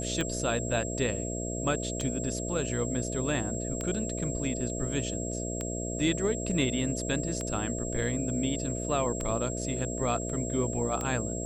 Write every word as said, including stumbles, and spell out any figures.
shipside that day, much to the displeasure of Mister Land, who couldn't complete his provisions. The adroit Canadian spent his time preparing the meat and flour products he had brought from Gueboroa Island.